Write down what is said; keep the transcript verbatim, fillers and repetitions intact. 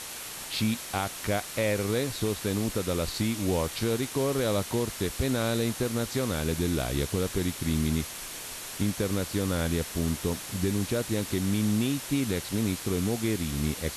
C H R, sostenuta dalla Sea-Watch, ricorre alla Corte Penale Internazionale dell'Aia, quella per i crimini internazionali appunto. Denunciati anche Minniti, l'ex ministro, e Mogherini, ex